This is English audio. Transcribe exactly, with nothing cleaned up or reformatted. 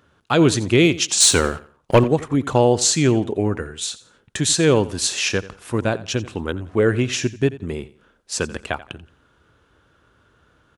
I was engaged, sir, on what we call sealed orders, to sail this ship for that gentleman where he should bid me, said the captain.